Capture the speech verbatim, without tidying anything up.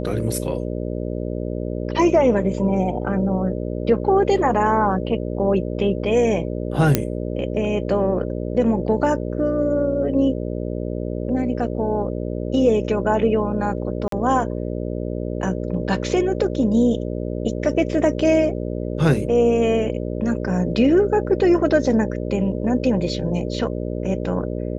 とありますか？海外はですね、あの、旅行でなら結構行っていて、はい。え、えーと、でも語学に何かこう、いい影響があるようなことは、あの学生の時にいっかげつだけ、はい。えーなんか留学というほどじゃなくて、なんて言うんでしょうね、しょ、えーと、